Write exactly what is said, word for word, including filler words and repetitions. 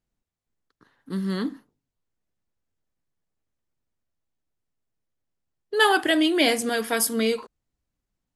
Uhum. Não, é pra mim mesma. Eu faço meio.